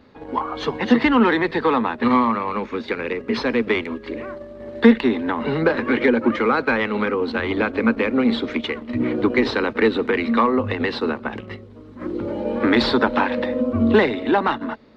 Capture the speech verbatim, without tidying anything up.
Ma so. E perché non lo rimette con la madre? No, no, non funzionerebbe, sarebbe inutile. Perché no? Beh, perché la cucciolata è numerosa, il latte materno è insufficiente. Duchessa l'ha preso per il collo e messo da parte. Messo da parte? Lei, la mamma?